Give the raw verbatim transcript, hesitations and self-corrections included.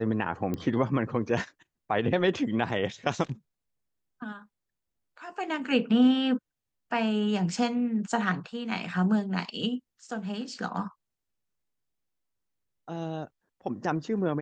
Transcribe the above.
เซมินาร์ผมคิดว่ามันคงจะไปได้ไม่ถึงไหนครับ อ่าถ้าเป็นอังกฤษนี่ไปอย่างเช่นสถานที่ไหนคะเมืองไหน Stonehenge เหรอเออผมจำชื่อเมือง